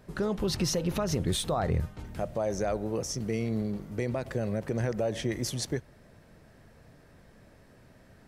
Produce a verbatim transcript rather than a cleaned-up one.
Campos, que segue fazendo história. Rapaz, é algo assim bem, bem bacana, né? Porque na realidade isso despertou